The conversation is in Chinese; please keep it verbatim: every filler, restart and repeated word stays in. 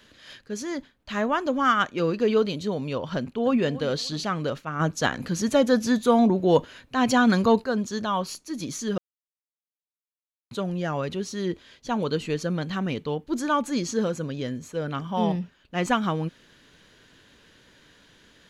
可是台湾的话有一个优点，就是我们有很多元的时尚的发展，可是在这之中如果大家能够更知道自己适合重要欸，就是像我的学生们他们也都不知道自己适合什么颜色，然后来上韩文、嗯